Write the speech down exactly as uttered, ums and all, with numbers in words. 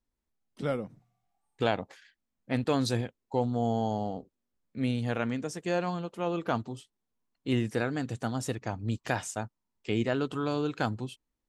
Claro. Claro. Entonces, como mis herramientas se quedaron al otro lado del campus y literalmente está más cerca mi casa que ir al otro lado del campus,